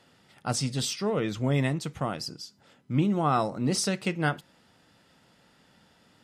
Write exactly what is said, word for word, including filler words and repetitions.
as he destroys Wayne Enterprises. Meanwhile, Nyssa kidnaps